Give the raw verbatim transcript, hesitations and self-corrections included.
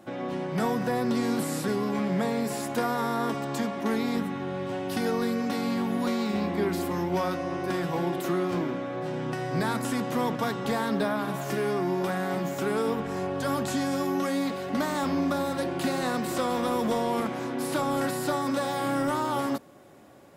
No, then you soon may stop to breathe, killing the Uyghurs for what they hold true. Nazi propaganda through and through. Don't you remember the camps of the war? Stars on their